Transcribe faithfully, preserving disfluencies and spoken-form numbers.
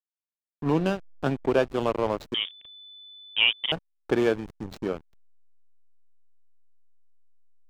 L'una encoratja la relació, l'altra crea distincions.